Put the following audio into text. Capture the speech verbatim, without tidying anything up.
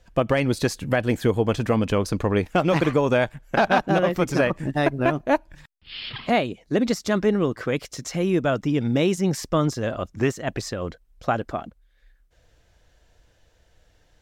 My brain was just rattling through a whole bunch of drummer jokes and probably, I'm not going to go there no, for today. No. Hey, let me just jump in real quick to tell you about the amazing sponsor of this episode, Platypod.